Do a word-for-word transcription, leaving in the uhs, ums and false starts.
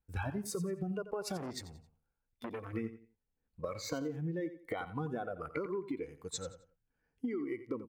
धारित समयभन्दा पछाडि छौँ, किनभने वर्षाले हामीलाई काममा जानबाट रोकिरहेको छ। यो एकदम